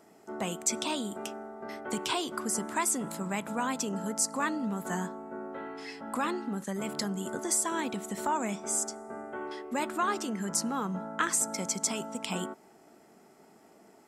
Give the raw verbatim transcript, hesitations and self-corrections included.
baked a cake. The cake was a present for Red Riding Hood's grandmother. Grandmother lived on the other side of the forest. Red Riding Hood's mum asked her to take the cake.